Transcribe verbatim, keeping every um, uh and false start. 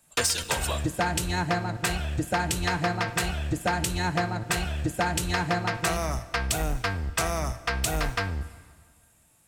De sarrinha ela vem, de sarrinha ela vem, de sarrinha ela vem, de sarrinha ela vem.